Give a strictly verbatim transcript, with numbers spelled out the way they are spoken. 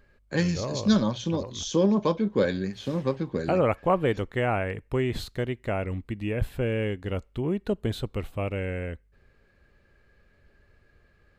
Eh, s- no, no, sono, Madonna. sono proprio quelli, sono proprio quelli. Allora, qua vedo che hai, puoi scaricare un P D F gratuito, penso per fare